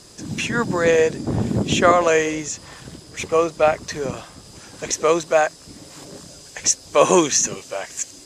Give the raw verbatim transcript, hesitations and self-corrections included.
Purebred Charolais exposed back to a exposed back exposed to effect.